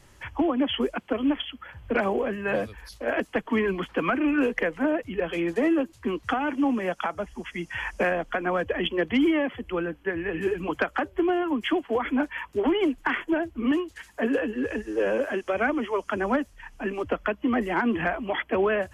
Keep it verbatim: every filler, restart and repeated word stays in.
هو نفسه يأثر نفسه، راهو التكوين المستمر كذا إلى غير ذلك. نقارنوا ما يقع بثه في قنوات أجنبية في الدول المتقدمة ونشوفوا احنا وين احنا من البرامج والقنوات المتقدمة اللي عندها محتوى